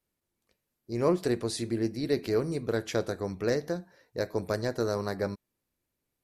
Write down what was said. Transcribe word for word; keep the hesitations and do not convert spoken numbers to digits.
Inoltre è possibile dire che ogni bracciata completa è accompagnata da una gambata.